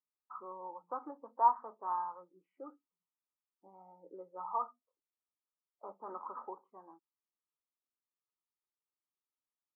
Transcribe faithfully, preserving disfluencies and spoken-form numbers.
אנחנו רוצות לפתח את הרגישות, לזהות את הנוכחות שלנו.